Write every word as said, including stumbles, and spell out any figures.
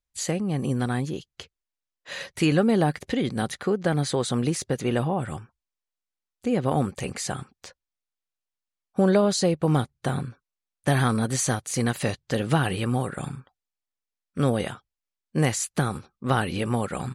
sängen innan han gick. Till och med lagt prydnadskuddarna så som Lisbeth ville ha dem. Det var omtänksamt. Hon la sig på mattan, där han hade satt sina fötter varje morgon. Nåja, nästan varje morgon.